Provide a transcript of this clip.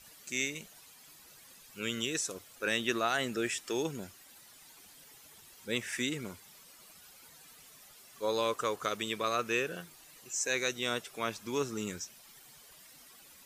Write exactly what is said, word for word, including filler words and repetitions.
que no início, ó, prende lá em dois turnos, bem firme. Coloca o cabinho de baladeira e segue adiante com as duas linhas.